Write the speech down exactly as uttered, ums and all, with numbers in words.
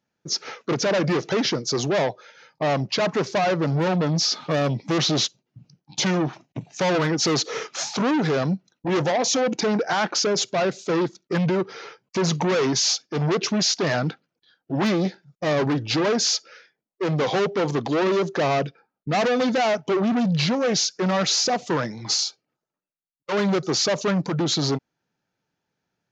but it's that idea of patience as well. Um, chapter five in Romans, um, verses two following, it says, through him we have also obtained access by faith into his grace in which we stand. We uh, rejoice in the hope of the glory of God. Not only that, but we rejoice in our sufferings, knowing that the suffering produces an